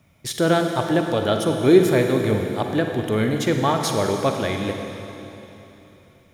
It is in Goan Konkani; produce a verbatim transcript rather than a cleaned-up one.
मिनिस्टरान आपल्या पदाचो गैरफायदो घेवन आपल्या पुतोयणेचे मार्क्स वाडोवपाक लायिल्ले.